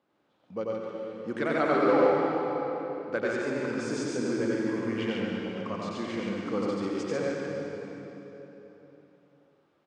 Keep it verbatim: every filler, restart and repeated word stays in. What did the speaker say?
But you cannot have a law that is inconsistent with any provision of the Constitution, because to the extent